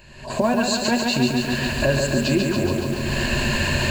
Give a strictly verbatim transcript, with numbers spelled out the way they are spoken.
quite as stretchy as the G chord.